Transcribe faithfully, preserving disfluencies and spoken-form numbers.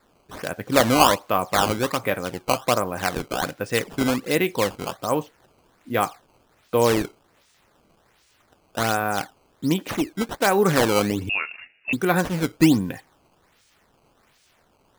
sitä, että kyllä mua ottaa päähän joka kerta, kun Tapparalle hävytään, että se kyllä on erikoislataus, ja toi, ää, miksi, miksi tämä urheilu on niin hieno, niin kyllähän se on se tunne.